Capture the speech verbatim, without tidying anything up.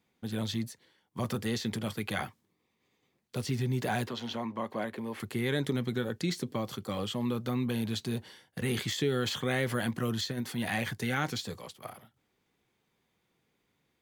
Dat je dan ziet wat dat is. En toen dacht ik, ja, dat ziet er niet uit als een zandbak waar ik in wil verkeren. En toen heb ik dat artiestenpad gekozen. Omdat dan ben je dus de regisseur, schrijver en producent van je eigen theaterstuk als het ware.